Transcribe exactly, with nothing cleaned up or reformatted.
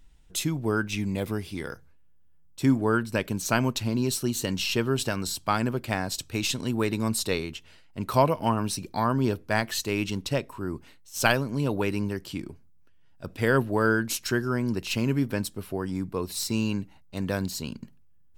Two words you never hear. Two words that can simultaneously send shivers down the spine of a cast patiently waiting on stage and call to arms the army of backstage and tech crew silently awaiting their cue. A pair of words triggering the chain of events before you, both seen and unseen.